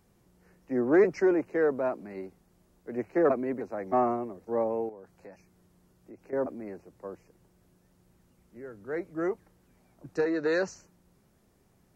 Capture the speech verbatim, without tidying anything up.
Do you really truly care about me? Or do you care about me because I can run or throw or catch? Do you care about me as a person? You're a great group. I'll tell you this.